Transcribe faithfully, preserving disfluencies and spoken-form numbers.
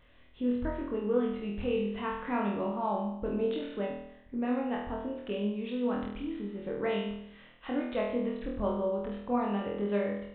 He was perfectly willing to be paid his half crown and go home, but Major Flint, remembering that Pussin's game usually went to pieces if it rained, had rejected this proposal with the scorn that it deserved.